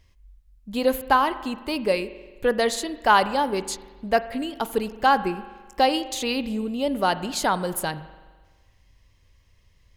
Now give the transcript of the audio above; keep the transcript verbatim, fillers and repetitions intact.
ਗ੍ਰਿਫਤਾਰ ਕੀਤੇ ਗਏ ਪ੍ਰਦਰਸ਼ਨਕਾਰੀਆਂ ਵਿੱਚ ਦੱਖਣੀ ਅਫ਼ਰੀਕਾ ਦੇ ਕਈ ਟਰੇਡ ਯੂਨੀਅਨਵਾਦੀ ਸ਼ਾਮਲ ਸਨ।